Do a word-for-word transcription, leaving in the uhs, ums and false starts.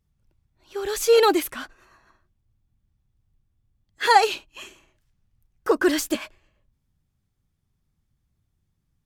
よろしいのですか？はい、心して。